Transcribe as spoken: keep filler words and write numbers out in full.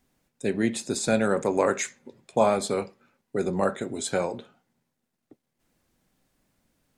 They reached the center of a large plaza where the market was held.